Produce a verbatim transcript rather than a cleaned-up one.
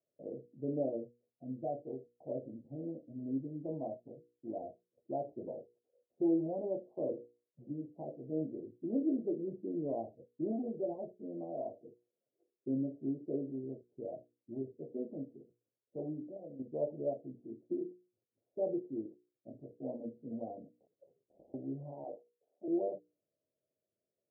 uh, the nerve and vessels, causing pain and leaving the muscle less flexible. So we want to approach these type of injuries. The injuries that you see in your office, the injuries that I see in my office, in the three stages of care with sufficiency. So we've got to broken it up into acute, subacute, and performance and wellness. So we have four